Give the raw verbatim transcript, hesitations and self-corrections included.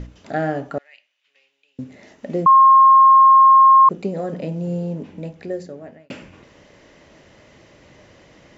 ah correct branding the putting on any necklace or what, right?